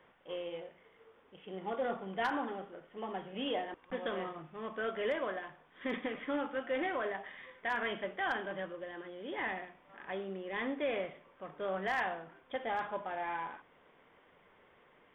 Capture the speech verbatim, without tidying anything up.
Eh, y si nosotros nos juntamos, nos, somos mayoría. ¿No? Somos, somos peor que el ébola. somos peor que el ébola. Estaba reinfectado entonces, porque la mayoría hay inmigrantes por todos lados. Yo trabajo para